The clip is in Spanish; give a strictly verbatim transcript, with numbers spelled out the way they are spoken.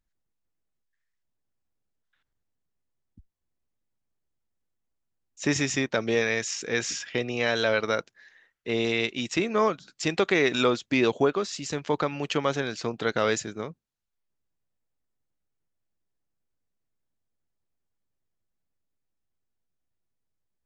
Sí, sí, sí, también es, es genial, la verdad. Eh, y sí, no, siento que los videojuegos sí se enfocan mucho más en el soundtrack a veces, ¿no?